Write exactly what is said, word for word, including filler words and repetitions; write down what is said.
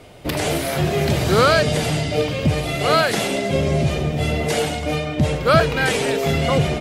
Good. Good. Good, Magnus. Go.